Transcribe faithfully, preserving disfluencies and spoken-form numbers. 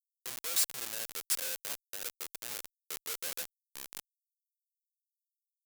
Endorsing the methods of mathematical talent for robot